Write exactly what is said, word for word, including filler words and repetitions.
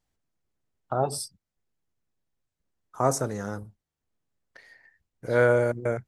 حصل. حصل يا عم. آه